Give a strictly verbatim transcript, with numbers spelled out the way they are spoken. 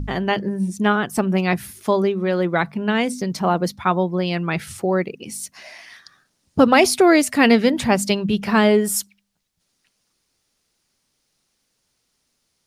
And that is not something I fully really recognized until I was probably in my forties. But my story is kind of interesting because